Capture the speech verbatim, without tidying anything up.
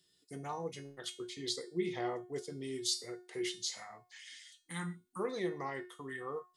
the knowledge and expertise that we have with the needs that patients have. And early in my career,